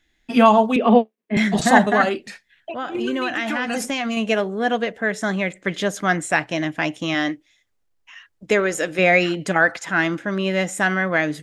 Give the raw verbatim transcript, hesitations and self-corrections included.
Y'all, we all saw the light. Well, you, you know what? I have us. to say, I'm going to get a little bit personal here for just one second, if I can. There was a very dark time for me this summer where I was